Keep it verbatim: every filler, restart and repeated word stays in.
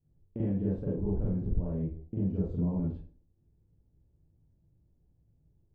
and just that will come into play in just a moment.